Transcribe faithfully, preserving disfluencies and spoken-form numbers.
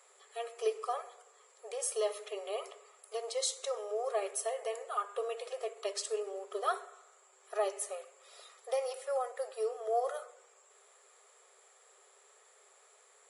and click on this left indent, then just to move right side, then automatically that text will move to the right side. Then if you want to give more